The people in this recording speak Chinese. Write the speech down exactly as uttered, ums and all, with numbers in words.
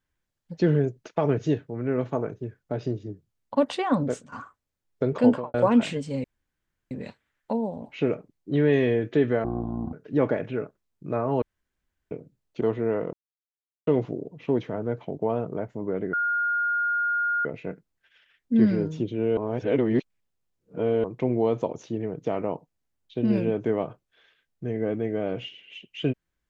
就是发短信，我们这时候发短信发信息，哦，这样等子的，等考跟考官直官安排。接约。哦，是的，因为这边儿要改制了，南澳就是政府授权的考官来负责这个这个事儿，就是其嗯实啊，还有一个呃，中国早期那种驾照，甚至嗯是对吧？那个那个甚甚